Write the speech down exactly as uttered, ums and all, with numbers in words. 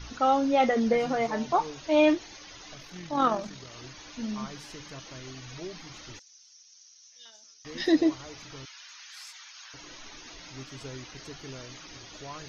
con gia đình đều hồi hạnh phúc em. Wow. Ừ. Which is a particular requirement.